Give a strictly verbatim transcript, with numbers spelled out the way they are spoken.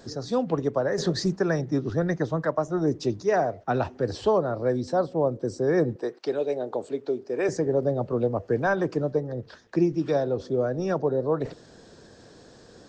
Porque para eso existen las instituciones que son capaces de chequear a las personas, revisar sus antecedentes, que no tengan conflicto de intereses, que no tengan problemas penales, que no tengan crítica de la ciudadanía por errores